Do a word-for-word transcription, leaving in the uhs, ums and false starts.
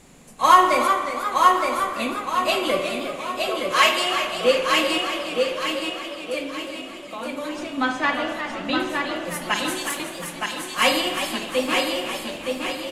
All this, all this in English, English. आइए, आइए, आइए, कौन-कौन से मसाले, मिक्स, स्पाइस, आइए, आइए, आइए,